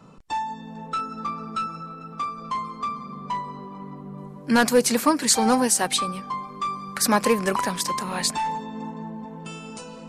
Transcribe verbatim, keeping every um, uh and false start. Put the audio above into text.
На твой телефон пришло новое сообщение. Посмотри, вдруг там что-то важное.